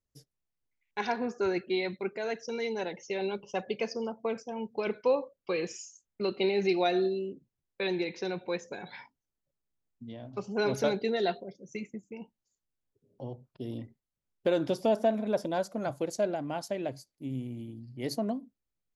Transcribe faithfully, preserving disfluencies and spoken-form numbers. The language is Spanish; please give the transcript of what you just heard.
Ajá, justo de que por cada acción hay una reacción, ¿no? Que si aplicas una fuerza a un cuerpo, pues lo tienes igual, pero en dirección opuesta. Ya. O sea, O se, se sea, mantiene la fuerza, sí, sí, sí. ok. Pero entonces todas están relacionadas con la fuerza, la masa y, la, ex- y y eso, ¿no?